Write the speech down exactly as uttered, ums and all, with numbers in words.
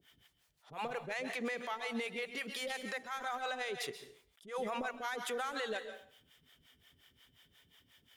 हमर बैंक में पाई नेगेटिव किएक देखा रहल अछि? केओ हमर पाई चुरा लेलक?